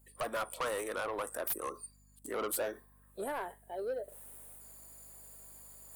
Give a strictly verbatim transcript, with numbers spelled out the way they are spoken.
by not playing, and I don't like that feeling. You know what I'm saying? Yeah, I get it.